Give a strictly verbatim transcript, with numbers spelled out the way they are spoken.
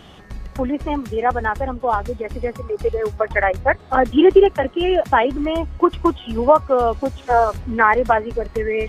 police ने घेरा बनाकर हमको आगे जैसे जैसे लेते गए ऊपर चढ़ाई पर, धीरे धीरे करके साइड में कुछ कुछ युवक कुछ नारेबाजी करते हुए